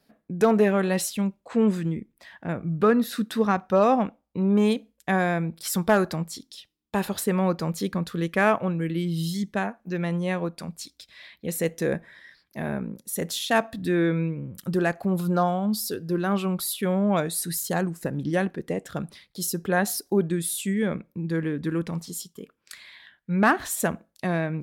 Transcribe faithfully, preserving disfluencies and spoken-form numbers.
dans des relations convenues, euh, bonnes sous tout rapport, mais euh, qui ne sont pas authentiques. Pas forcément authentiques en tous les cas, on ne les vit pas de manière authentique. Il y a cette, euh, cette chape de, de la convenance, de l'injonction euh, sociale ou familiale peut-être, qui se place au-dessus de, le, de l'authenticité. Mars, euh,